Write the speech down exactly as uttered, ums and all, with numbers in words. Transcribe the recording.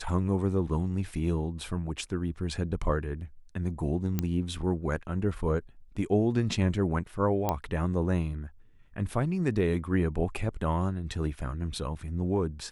hung over the lonely fields from which the reapers had departed, and the golden leaves were wet underfoot, the old enchanter went for a walk down the lane, and finding the day agreeable, kept on until he found himself in the woods.